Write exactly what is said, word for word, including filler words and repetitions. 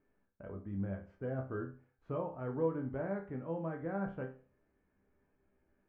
That would be Matt Stafford. So I wrote him back, and oh my gosh, I